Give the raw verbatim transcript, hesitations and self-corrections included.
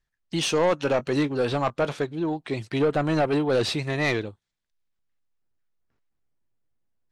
Hizo otra película que se llama Perfect Blue, que inspiró también la película El Cisne Negro.